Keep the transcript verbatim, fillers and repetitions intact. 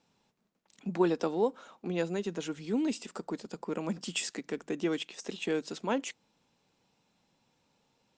Более того, у меня, знаете, даже в юности, в какой-то такой романтической, когда девочки встречаются с мальчик